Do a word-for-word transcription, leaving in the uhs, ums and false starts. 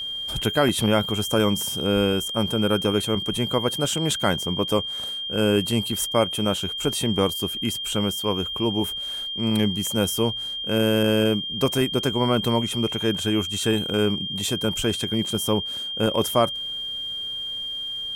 czekaliśmy. Ja, korzystając z anteny radiowej, chciałbym podziękować naszym mieszkańcom, bo to dzięki wsparciu naszych przedsiębiorców i z przemysłowych klubów biznesu do, tej, do tego momentu mogliśmy doczekać, że już dzisiaj, dzisiaj te przejścia graniczne są otwarte.